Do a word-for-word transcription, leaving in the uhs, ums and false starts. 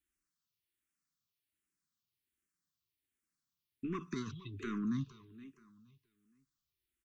Uma peça, então, né?